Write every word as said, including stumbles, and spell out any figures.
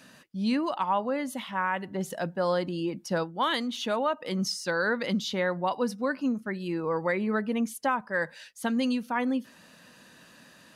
you always had this ability to, one, show up and serve and share what was working for you or where you were getting stuck or something you finally